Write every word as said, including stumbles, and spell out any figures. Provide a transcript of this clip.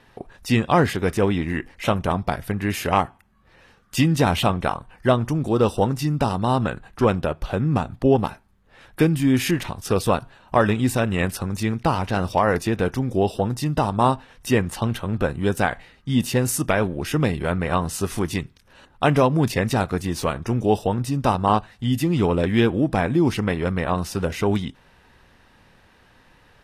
近二十个交易日上涨百分之十二。金价上涨让中国的黄金大妈们赚得盆满钵满。根据市场测算，二零一三年曾经大战华尔街的中国黄金大妈建仓成本约在一千四百五十美元每盎司附近。按照目前价格计算，中国黄金大妈已经有了约五百六十美元每盎司的收益。